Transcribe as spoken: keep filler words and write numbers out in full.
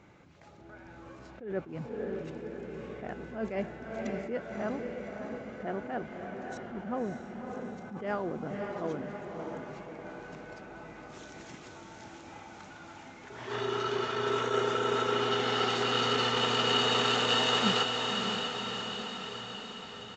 Put it up again. Paddle. Okay. You see it? Paddle. Paddle, paddle. With a hole in it. Dowel with a hole in it.